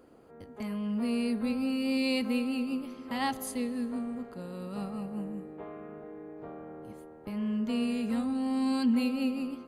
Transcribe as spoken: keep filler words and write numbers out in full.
Then we really have to go. You've been the only